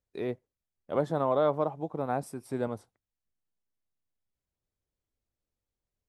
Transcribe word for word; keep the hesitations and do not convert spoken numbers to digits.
ايه يا باشا، انا ورايا فرح بكره، انا عايز سلسله مثلا.